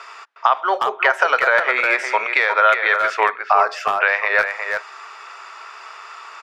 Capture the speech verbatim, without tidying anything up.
आप लोगों को कैसा लग रहा है ये सुन के, अगर आप ये एपिसोड आज सुन रहे हैं या